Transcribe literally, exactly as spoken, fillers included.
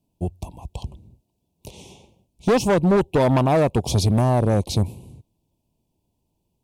saavuttamaton. Jos voit muuttua oman ajatuksesi määreeksi,